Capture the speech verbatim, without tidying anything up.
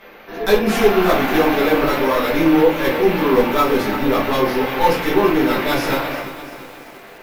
A ilusión dunha afición que lembra co organismo e cun prolongado e sentido aplauso os que volven a casa